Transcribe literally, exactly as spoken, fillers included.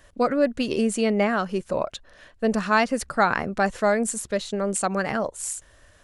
What would be easier now, he thought, than to hide his crime by throwing suspicion on someone else?